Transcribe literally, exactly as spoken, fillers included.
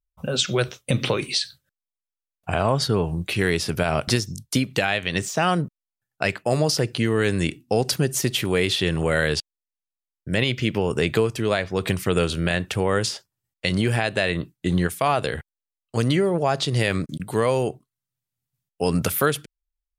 as with employees. I also am curious about just deep diving. It sounds like almost like you were in the ultimate situation, whereas many people, they go through life looking for those mentors, and you had that in, in your father. When you were watching him grow, well, the first